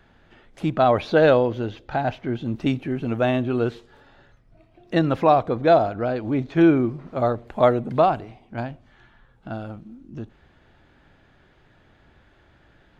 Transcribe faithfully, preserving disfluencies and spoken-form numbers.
keep ourselves as pastors and teachers and evangelists in the flock of God, right? We too are part of the body, right? Uh, the